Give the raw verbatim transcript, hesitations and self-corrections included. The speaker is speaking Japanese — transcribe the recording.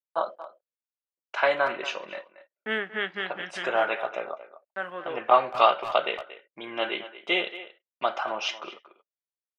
大変なんでしょうね。多分作られ方が。なるほど。なんでバンカーとかでみんなで行って、まあ楽しく